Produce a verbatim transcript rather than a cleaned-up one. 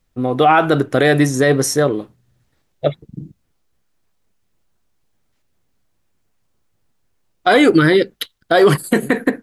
الموضوع عدى بالطريقة دي ازاي بس يلا. ايوه ما هي. ايوه.